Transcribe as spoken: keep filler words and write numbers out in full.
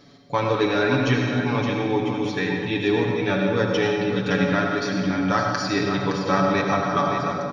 Quando le valigie furono di nuovo chiuse, diede ordine a due agenti di caricarle su di un taxi e di portarle al Plaza.